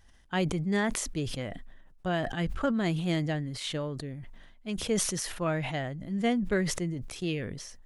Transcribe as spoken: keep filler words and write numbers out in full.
I did not speak it, but I put my hand on his shoulder and kissed his forehead and then burst into tears.